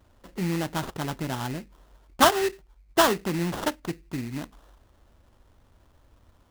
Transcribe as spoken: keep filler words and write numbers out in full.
in una tasca laterale, poi toltene un sacchettino